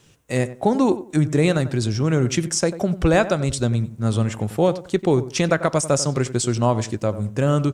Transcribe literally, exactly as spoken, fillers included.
É, quando eu entrei na empresa júnior, eu tive que sair completamente da minha na zona de conforto, porque pô, eu tinha da capacitação para as pessoas novas que estavam entrando,